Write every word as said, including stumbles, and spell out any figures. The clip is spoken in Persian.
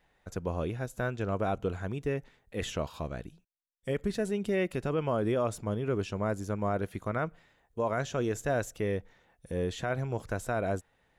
بهایی هستند جناب عبدالحمید اشراق خاوری. پیش از اینکه کتاب مائده آسمانی رو به شما عزیزان معرفی کنم، واقعا شایسته است که شرح مختصر از